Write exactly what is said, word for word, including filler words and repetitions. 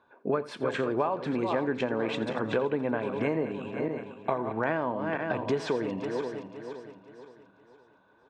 What's what's really wild to me is younger generations are building an identity around a disorientation.